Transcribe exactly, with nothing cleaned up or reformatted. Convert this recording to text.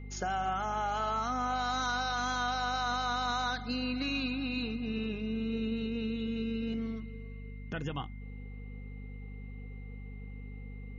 سائلين. Terjemah.